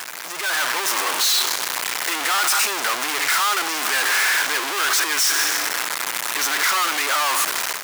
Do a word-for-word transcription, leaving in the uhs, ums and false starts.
You got to have both of those. In God's kingdom, the economy that, that works is, is an economy of